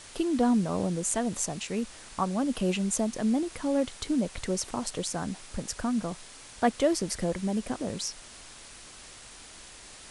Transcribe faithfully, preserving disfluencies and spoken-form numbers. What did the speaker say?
King Domno in the seventh century on one occasion sent a many-colored tunic to his foster son, Prince Congal, like Joseph's coat of many colors.